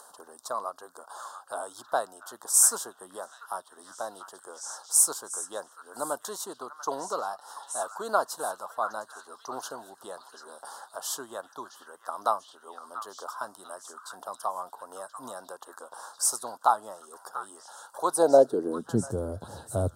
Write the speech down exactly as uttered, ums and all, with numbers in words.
就是降了这个呃一百你这个四十个愿啊，就是一百你这个四十个愿，就是那么这些都总的来呃归纳起来的话呢，就是终身无变，就是呃誓愿度，就是等等，就是我们这个汉地呢，就经常早晚口念念的这个四种大愿也可以，或者呢就是这个呃